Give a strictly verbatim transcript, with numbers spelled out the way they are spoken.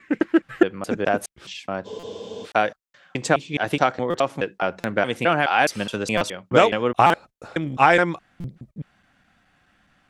It must have been that's much. Uh, you can tell. I think talking more often about everything. You don't have eyes for this thing else. Nope. You know, I am. I am.